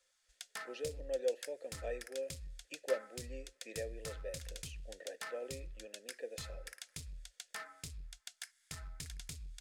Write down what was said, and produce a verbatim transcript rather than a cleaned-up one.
Poseu una olla al foc amb aigua i quan bulli tireu-hi les vetes, un raig d'oli i una mica de sal.